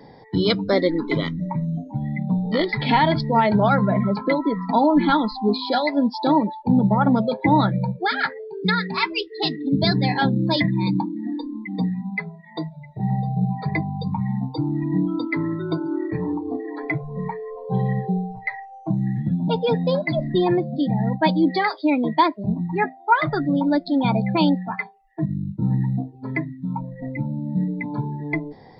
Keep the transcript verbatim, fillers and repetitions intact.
Yep, I didn't do that. This caddisfly larva has built its own house with shells and stones from the bottom of the pond. Wow! Not every kid can build their own playpen. If you think you see a mosquito, but you don't hear any buzzing, you're probably looking at a crane fly.